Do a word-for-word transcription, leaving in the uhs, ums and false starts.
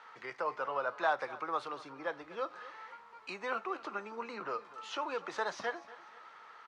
que el Estado te roba la plata, que el problema son los inmigrantes, que yo, y de los nuestros no hay ningún libro. Yo voy a empezar a hacer